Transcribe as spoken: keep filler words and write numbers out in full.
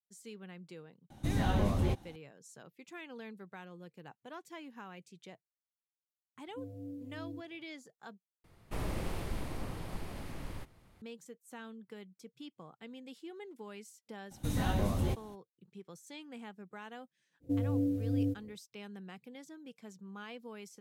to see what I'm doing. Videos. So if you're trying to learn vibrato, look it up. But I'll tell you how I teach it. I don't know what it is about makes it sound good to people. I mean, the human voice does vibrato. People, people sing, they have vibrato. I don't really understand the mechanism because my voice